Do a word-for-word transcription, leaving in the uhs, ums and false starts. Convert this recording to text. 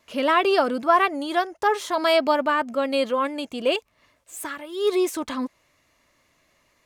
खेलाडीहरूद्वारा निरन्तर समय बर्बाद गर्ने रणनीतिले साह्रै रिस उठाउँछ।